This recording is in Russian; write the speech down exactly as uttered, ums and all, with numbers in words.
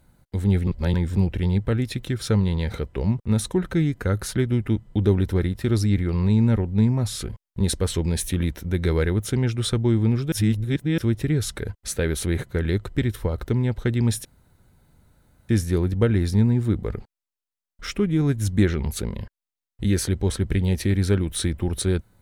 В невнятной внутренней политике в сомнениях о том, насколько и как следует удовлетворить разъяренные народные массы. Неспособность элит договариваться между собой вынуждает действовать резко, ставя своих коллег перед фактом необходимости сделать болезненный выбор. Что делать с беженцами? Если после принятия резолюции Турция